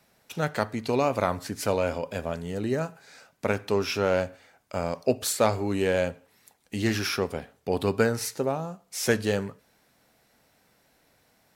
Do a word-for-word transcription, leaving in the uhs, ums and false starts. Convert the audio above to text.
kapitola v rámci celého evanjelia, pretože obsahuje Ježišove podobenstvá, sedem